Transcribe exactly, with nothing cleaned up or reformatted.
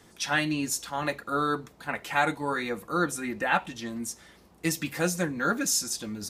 Chinese tonic herb kind of category of herbs, the adaptogens, is because their nervous system is